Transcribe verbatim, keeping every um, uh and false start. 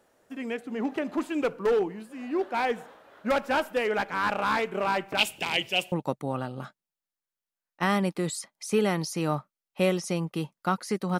sitting next to me who can cushion the blow. You see, you guys, you are just there. You're like, ah, right, right, just die, just... Ulkopuolella. Äänitys, Silensio, Helsinki, kaksituhattakaksitoista